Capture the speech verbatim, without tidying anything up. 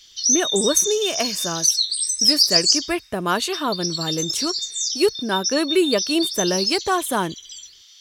مےٚ اوس نہٕ یہ احساس ز سڑکہ پیٹھ تماشہِ ہاون والٮ۪ن چھُ یُتھ ناقابل یقین صلٲحیت آسان۔